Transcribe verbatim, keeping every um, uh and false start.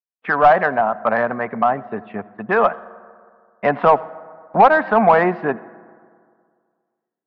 you're right or not, but I had to make a mindset shift to do it. And so what are some ways that